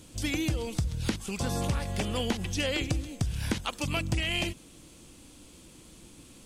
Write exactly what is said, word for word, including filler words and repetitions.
feels. So just like an O J, I put my game